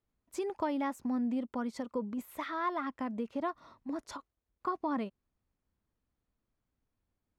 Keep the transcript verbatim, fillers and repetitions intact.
प्राचीन कैलाश मन्दिर परिसरको विशाल आकार देखेर म छक्क परेँ।